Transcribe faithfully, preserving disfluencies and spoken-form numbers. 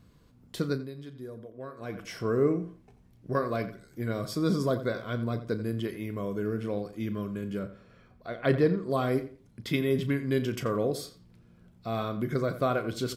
to the ninja deal, but weren't like true. Weren't like, you know, so this is like the, I'm like the ninja emo, the original emo ninja. I, I didn't like Teenage Mutant Ninja Turtles um, because I thought it was just